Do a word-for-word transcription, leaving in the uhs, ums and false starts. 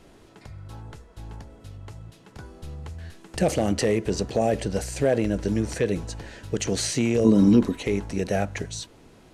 Teflon tape is applied to the threading of the new fittings, which will seal and lubricate the adapters.